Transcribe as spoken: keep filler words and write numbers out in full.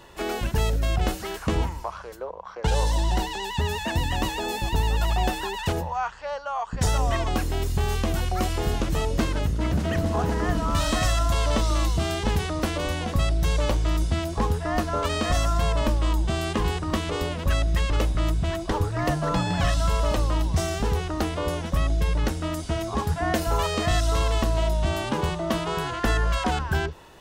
hello, hello. Oh, hello, hello. Oh, hello, hello. Oh, hello, hello. Oh, hello, hello. Oh, hello, hello.